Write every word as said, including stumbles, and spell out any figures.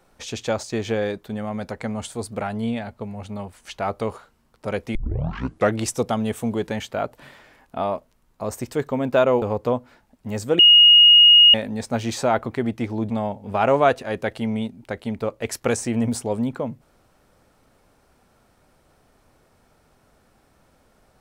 Ešte šťastie, že tu nemáme také množstvo zbraní, ako možno v štátoch, ktoré ty... Takisto tam nefunguje ten štát. Ale z tých tvojich komentárov tohoto nezveli... Nesnažíš sa ako keby tých ľudí varovať aj takými, takýmto expresívnym slovníkom?